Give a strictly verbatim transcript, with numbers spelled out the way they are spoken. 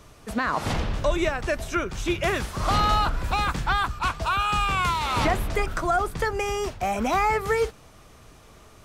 his mouth. Oh yeah, that's true. She is. Just stick close to me and everything.